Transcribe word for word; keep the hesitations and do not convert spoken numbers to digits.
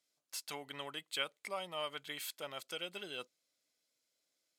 tog Nordic Jetline över driften efter rederiet.